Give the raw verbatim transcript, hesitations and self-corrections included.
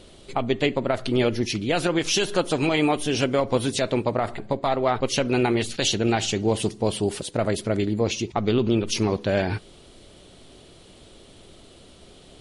aby tej poprawki nie odrzucili. Ja zrobię wszystko, co w mojej mocy, żeby opozycja tą poprawkę poparła. Potrzebne nam jest te siedemnaście głosów posłów z Prawa i Sprawiedliwości, aby Lublin otrzymał te